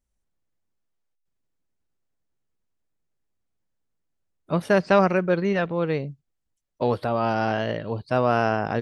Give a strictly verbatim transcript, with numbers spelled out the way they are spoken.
O sea, estaba re perdida, pobre. O estaba, o estaba